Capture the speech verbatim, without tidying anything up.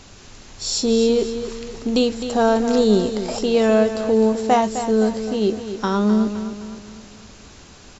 She lifted me here to face him.